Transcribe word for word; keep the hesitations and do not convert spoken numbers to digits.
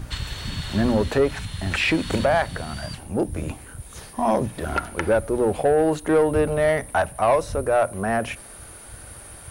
And then we'll take and shoot the back on it. We'll be all done. We've got the little holes drilled in there. I've also got matched